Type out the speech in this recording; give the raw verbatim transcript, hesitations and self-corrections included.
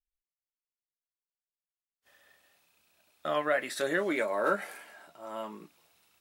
Alrighty, so here we are. Um,